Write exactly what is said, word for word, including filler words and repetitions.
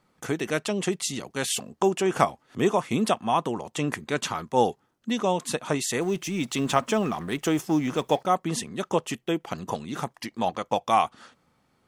佢哋嘅爭取自由嘅崇高追求。美國譴責馬杜羅政權嘅殘暴，呢個係社會主義政策將南美最富裕嘅國家變成一個絕對貧窮以及絕望嘅國家。